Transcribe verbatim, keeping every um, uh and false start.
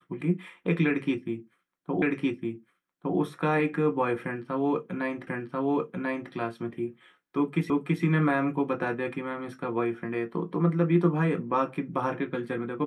की एक लड़की थी, तो लड़की थी तो उसका एक बॉयफ्रेंड था, वो नाइन्थ फ्रेंड था, वो नाइन्थ क्लास में थी। तो किसी तो किसी ने मैम को बता दिया कि मैम इसका बॉयफ्रेंड है। तो तो मतलब ये तो भाई बाकी बाहर के कल्चर में देखो